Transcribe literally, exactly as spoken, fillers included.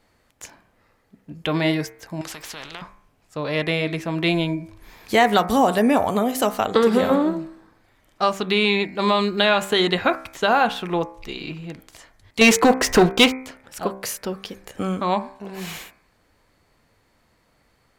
de är just homosexuella. Så är det liksom, det är ingen... Jävla bra demoner i så fall, tycker mm-hmm. jag. Alltså det är, man, när jag säger det högt så här så låter det helt... Det är skogstokigt. Skogstokigt. Mm. Ja. Mm.